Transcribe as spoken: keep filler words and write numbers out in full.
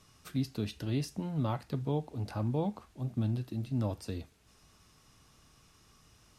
fließt durch Dresden, Magdeburg und Hamburg und mündet in die Nordsee.